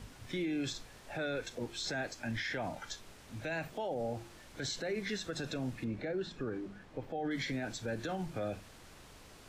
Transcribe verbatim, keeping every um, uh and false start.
confused, hurt, upset, and shocked. Therefore, the stages that a dumpy goes through before reaching out to their dumper